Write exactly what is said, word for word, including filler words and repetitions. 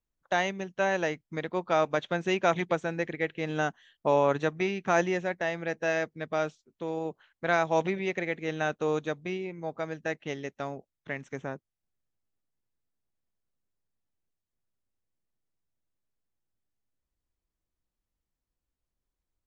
Time मिलता है, like मेरे को का, बचपन से ही काफी पसंद है क्रिकेट खेलना। और जब भी खाली ऐसा टाइम रहता है अपने पास तो मेरा हॉबी भी है क्रिकेट खेलना, तो जब भी मौका मिलता है खेल लेता हूँ फ्रेंड्स के साथ।